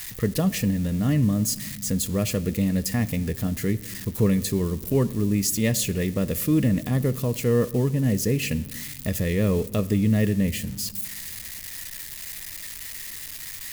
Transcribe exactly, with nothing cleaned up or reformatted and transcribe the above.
production in the nine months since Russia began attacking the country, according to a report released yesterday by the Food and Agriculture Organization, F A O, of the United Nations.